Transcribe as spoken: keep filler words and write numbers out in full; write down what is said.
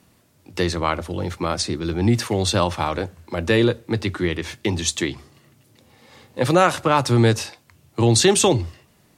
Deze waardevolle informatie willen we niet voor onszelf houden, maar delen met de creative industry. En vandaag praten we met Ron Simpson.